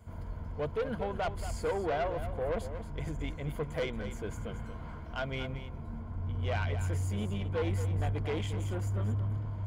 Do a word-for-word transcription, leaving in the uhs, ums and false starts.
What didn't hold up so well, of course, is the infotainment system. I mean, yeah, it's a C D-based navigation system,